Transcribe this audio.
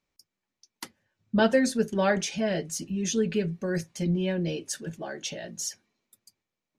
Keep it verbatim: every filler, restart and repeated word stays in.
Mothers with large heads usually give birth to neonates with large heads.